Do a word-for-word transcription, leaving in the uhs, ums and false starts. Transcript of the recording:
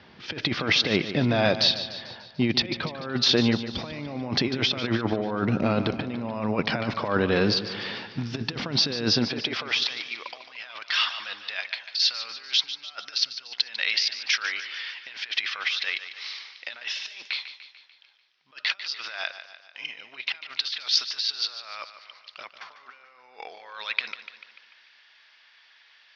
fifty-first state in that you take cards and you're playing them onto either side of your board, uh, depending on what kind of card it is. The difference is in fifty-first state, you only have a common deck. So there's not this built-in asymmetry in fifty-first state. And I think because of that, you know, we kind of discussed that this is a, a proto or like an